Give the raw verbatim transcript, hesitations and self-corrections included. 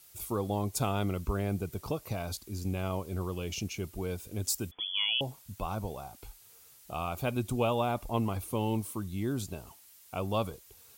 for a long time and a brand that the Cluckcast is now in a relationship with, and it's the Dwell Bible app. Uh, I've had the Dwell app on my phone for years now. I love it.